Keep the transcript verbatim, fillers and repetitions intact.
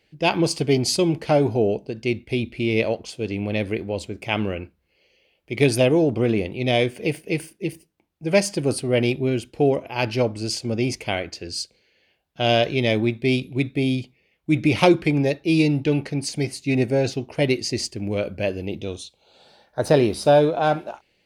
That must have been some cohort that did P P E at Oxford in whenever it was with Cameron, because they're all brilliant. You know, if if if, if the rest of us were any were as poor at our jobs as some of these characters, uh, you know, we'd be we'd be we'd be hoping that Ian Duncan Smith's universal credit system worked better than it does. I tell you. So um,